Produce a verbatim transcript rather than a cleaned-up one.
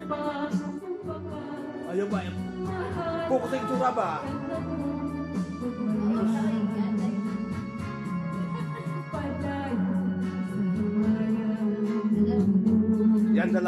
Ayaw ba? Buko sa itsura ba? Yan